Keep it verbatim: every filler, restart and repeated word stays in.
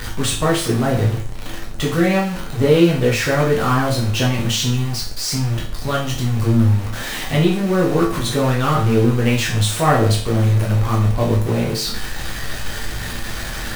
were sparsely lighted. To Graham, they and their shrouded aisles of giant machines seemed plunged in gloom, and even where work was going on, the illumination was far less brilliant than upon the public ways.